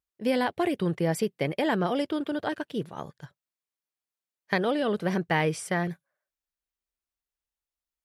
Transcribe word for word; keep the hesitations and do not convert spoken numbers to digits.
Vielä pari tuntia sitten elämä oli tuntunut aika kivalta. Hän oli ollut vähän päissään.